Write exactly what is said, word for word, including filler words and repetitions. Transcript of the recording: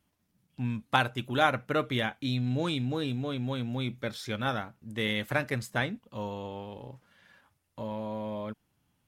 particular, propia y muy, muy, muy, muy, muy versionada de Frankenstein o, o